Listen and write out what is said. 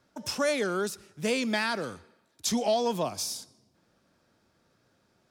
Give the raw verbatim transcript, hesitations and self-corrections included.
Prayers, they matter to all of us.